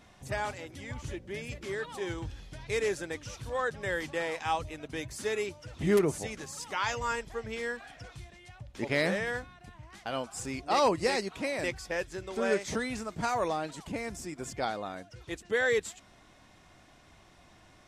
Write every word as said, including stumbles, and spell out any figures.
Town, and you should be here too. It is an extraordinary day out in the big city. You Beautiful. Can see the skyline from here. You can? There. I don't see. Nick, oh, yeah, Nick, you can. Nick's head's in the Through way. Through the trees and the power lines, you can see the skyline. It's Barry. It's